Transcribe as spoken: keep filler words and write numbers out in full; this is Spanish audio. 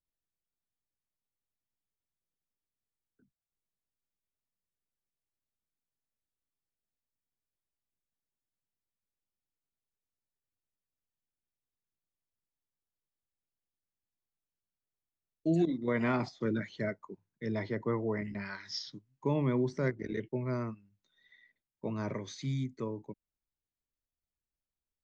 Uy, buenazo el ajiaco. El ajiaco es buenazo. Cómo me gusta que le pongan con arrocito, con...